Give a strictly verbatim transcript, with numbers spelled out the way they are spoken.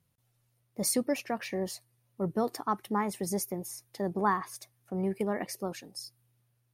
The superstructures were built to optimize resistance to the blast from nuclear explosions.